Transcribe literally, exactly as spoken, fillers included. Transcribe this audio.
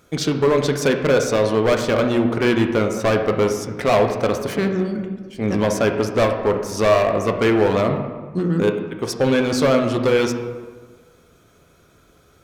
Większych bolączek Cypressa, że właśnie oni ukryli ten Cypress Cloud, teraz to się, mm-hmm. to się nazywa Cypress Dashboard za, za paywallem. Mm-hmm. Tylko wspomniałem, że to jest